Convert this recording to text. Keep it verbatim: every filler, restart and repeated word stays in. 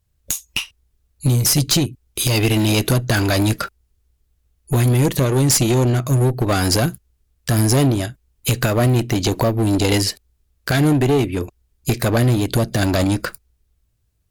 Ninsi ki eyabaire neyetwa Tanganyika. Wanyuma y'orutalo rw'ensi yoona orw'okubanza, Tanzania ekaba netegekwa Bungereza kandi omu biro ebyo ekaba neyetwa Tanganyika.